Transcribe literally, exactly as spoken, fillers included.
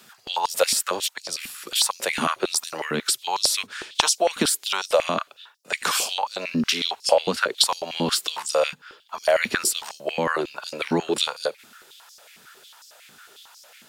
all of this stuff, because if, if something happens, then we're exposed. So just walk us through that, the cotton geopolitics almost of the American Civil War and, and the role that it